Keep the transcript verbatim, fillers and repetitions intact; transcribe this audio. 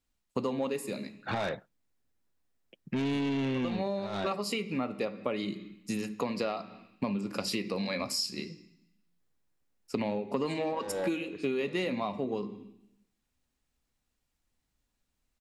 子供ですよね。はい。うーん。子供が欲しいとなるとやっぱり事実婚じゃ、まあ、難しいと思いますし、その子供を作る上でまあ保護